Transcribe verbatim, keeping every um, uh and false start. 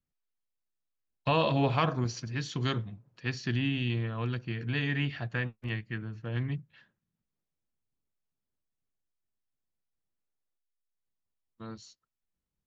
اه هو حر بس تحسه غيرهم، تحس ليه اقول لك ايه، ليه ريحة تانية كده، فاهمني؟ بس